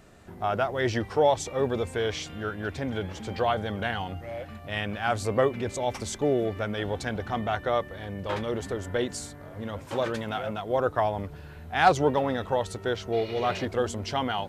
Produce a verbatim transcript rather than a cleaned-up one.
Uh, that way, as you cross over the fish, you're, you're tending to, to drive them down. Right. And as the boat gets off the school, then they will tend to come back up, and they'll notice those baits, you know, fluttering in that, in that water column. As we're going across the fish, we'll, we'll actually throw some chum out